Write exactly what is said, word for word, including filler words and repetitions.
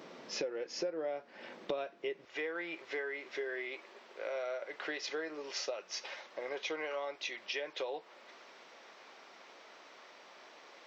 et cetera, et cetera. But it very, very, very uh, it creates very little suds. I'm going to turn it on to gentle.